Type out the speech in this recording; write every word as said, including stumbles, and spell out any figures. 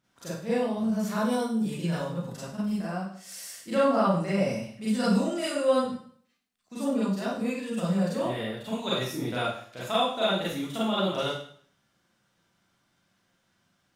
복잡해요. 항상 사면 얘기 나오면 복잡합니다. 이런 가운데 민주당 노웅래 의원 구속영장 그 얘기 좀 전해야죠. 네, 청구가 됐습니다. 사업가한테서 육천만 원 받았